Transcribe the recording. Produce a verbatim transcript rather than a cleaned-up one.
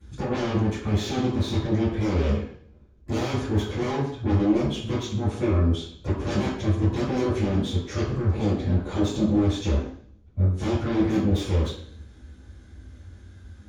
The way in which preceded the secondary period. The earth was clothed with immense vegetable forms, the product of the double influence of tropical heat and constant moisture, of vapory atmospheres.